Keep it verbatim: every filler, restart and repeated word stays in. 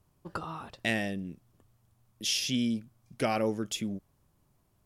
Oh, God. And she got over to